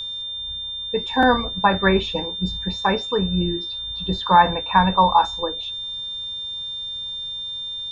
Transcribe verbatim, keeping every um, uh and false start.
The term vibration is precisely used to describe mechanical oscillation.